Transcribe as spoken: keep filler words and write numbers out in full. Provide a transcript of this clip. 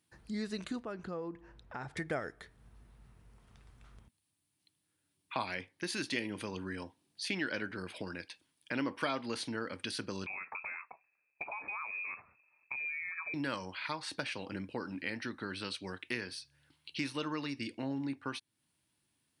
using coupon code AFTERDARK. Hi, this is Daniel Villarreal, Senior Editor of Hornet, and I'm a proud listener of Disability. I know how special and important Andrew Gurza's work is. He's literally the only person